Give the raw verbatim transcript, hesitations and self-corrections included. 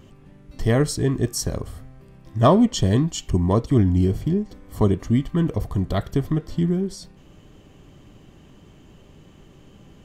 tears in itself. Now we change to module near-field for the treatment of conductive materials.